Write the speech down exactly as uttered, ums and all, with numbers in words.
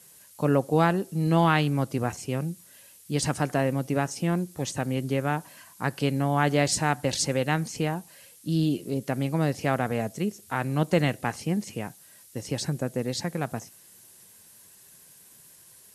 con lo cual no hay motivación y esa falta de motivación pues también lleva a que no haya esa perseverancia y eh, también, como decía ahora Beatriz, a no tener paciencia. Decía Santa Teresa que la paciencia